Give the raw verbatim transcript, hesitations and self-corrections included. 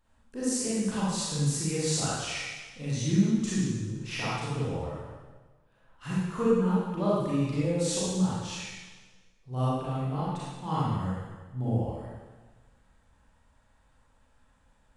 This inconstancy is such as you too shalt adore. I could not love thee, dear, so much, loved I not honor more.